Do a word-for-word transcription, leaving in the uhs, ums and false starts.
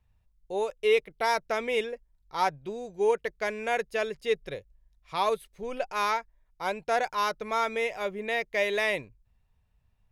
ओ एक टा तमिल आ दू गोट कन्नड़ चलचित्र, हाउसफुल आ अन्तरात्मामे अभिनय कयलनि।